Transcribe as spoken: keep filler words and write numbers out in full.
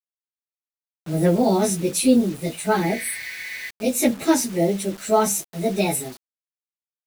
With the wars between the tribes, it's impossible to cross the desert.